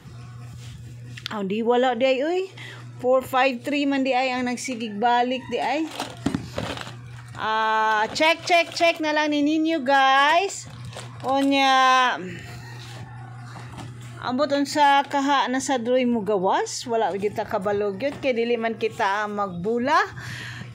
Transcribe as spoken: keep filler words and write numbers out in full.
Ang di wala di ay, uy. four five three man di ay ang nagsigig balik di ay. Ah, uh, check, check, check na lang ni ninyo guys. Onya. Ambot sa kaha na sa droy mo gawas. Wala kita kabalog yun. Kaya dili man kita magbula.